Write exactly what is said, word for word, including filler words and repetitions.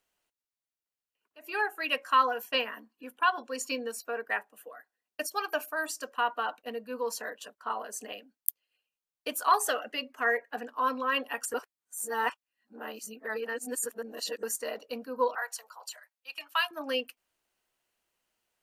If you are free to call a fan, you've probably seen this photograph before. It's one of the first to pop up in a Google search of Kala's name. It's also a big part of an online expo hosted in Google Arts and Culture. You can find the link